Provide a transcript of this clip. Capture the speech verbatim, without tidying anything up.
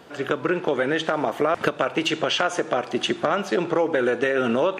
Brâncovenești am aflat că participă șase participanți în probele de înot.